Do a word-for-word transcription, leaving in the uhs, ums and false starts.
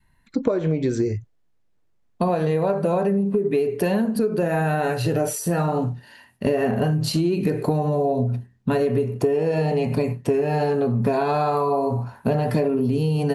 Tu pode me dizer? Olha, eu adoro M P B, tanto da geração eh, antiga, como Maria Bethânia, Caetano, Gal, Ana Carolina.